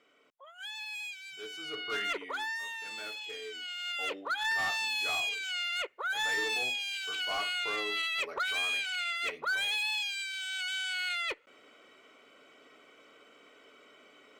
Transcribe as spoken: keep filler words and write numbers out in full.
This is a preview of M F K's Old Cotton Jolly, available for Fox Pro Electronic Game Calls.